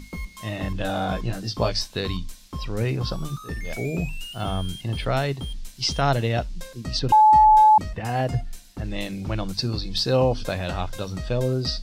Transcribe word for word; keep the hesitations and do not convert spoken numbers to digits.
and uh, you know, this bloke's thirty-three or something, thirty-four, yeah. um, in a trade. He started out, he sort of his dad, and then went on the tools himself. They had half a dozen fellas.